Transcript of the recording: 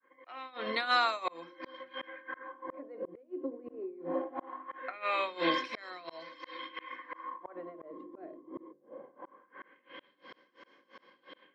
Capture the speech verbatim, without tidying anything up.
Oh no. Because if they believe, oh, Carol, what an image, but